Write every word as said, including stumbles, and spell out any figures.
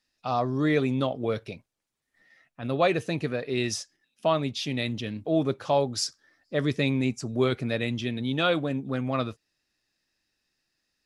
are really not working. And the way to think of it is finely tuned engine, all the cogs, everything needs to work in that engine. And you know, when, when one of the